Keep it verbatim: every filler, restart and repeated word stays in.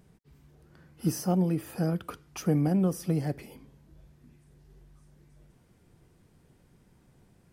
He suddenly felt tremendously happy.